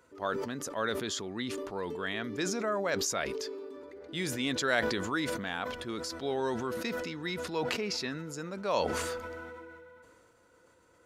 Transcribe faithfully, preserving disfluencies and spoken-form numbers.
Apartments Artificial Reef Program, visit our website. Use the interactive reef map to explore over fifty reef locations in the Gulf.